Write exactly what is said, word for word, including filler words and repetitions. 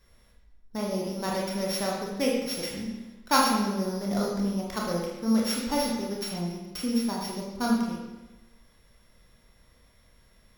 My lady muttered to herself with great precision, crossing the room and opening a cupboard from which she presently returned with two slices of plum cake.